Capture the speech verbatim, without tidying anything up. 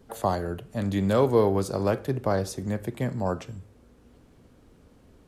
backfired, and De Novo was elected by a significant margin.